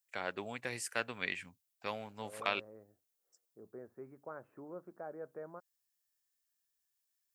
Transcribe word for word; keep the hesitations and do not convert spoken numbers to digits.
arriscado, muito arriscado mesmo. Então não vale. É, eu pensei que com a chuva ficaria até mais.